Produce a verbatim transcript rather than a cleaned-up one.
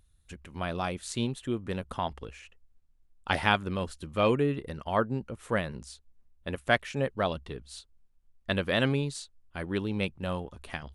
object of my life seems to have been accomplished. I have the most devoted and ardent of friends and affectionate relatives, and of enemies I really make no account.